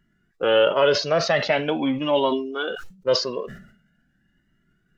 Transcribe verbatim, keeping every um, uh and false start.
e, arasından sen kendine uygun olanını nasıl